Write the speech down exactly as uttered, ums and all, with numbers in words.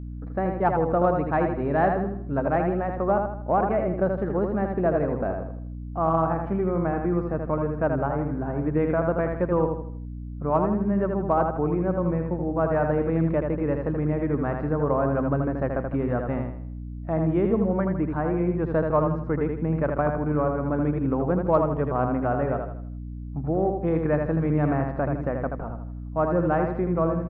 क्या होता हुआ दिखाई दे रहा है, लग रहा है कि मैच होगा, और क्या इंटरेस्टेड हो इस मैच के लिए अगर होता है? एक्चुअली uh, मैं भी वो सेथ रॉलिंस का लाइव लाइव ही देख रहा था बैठ के, तो रॉलिंस ने जब वो बात बोली ना तो मेरे को वो बात याद आई, भाई हम कहते हैं कि रेसलमेनिया के जो मैचेस है वो रॉयल रंबल में सेटअप किए जाते हैं, एंड ये जो मोमेंट दिखाई गई जो सेथ रॉलिंस प्रेडिक्ट नहीं कर पाया पूरी रॉयल रंबल में कि लोगन पॉल मुझे बाहर निकालेगा, वो एक रेसलमेनिया मैच का ही सेटअप था। और जब लाइव स्ट्रीम रॉलिंस